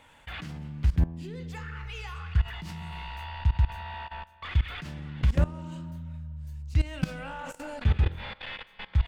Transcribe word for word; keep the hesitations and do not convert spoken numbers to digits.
Your generosity